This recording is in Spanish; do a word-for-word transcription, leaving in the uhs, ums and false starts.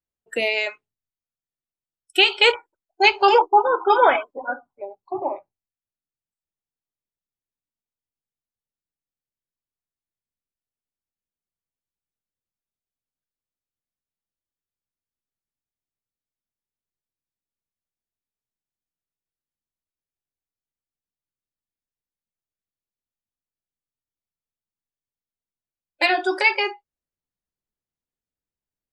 Que, ¿qué, qué, qué, cómo, cómo, cómo es? ¿Cómo es? Pero tú crees que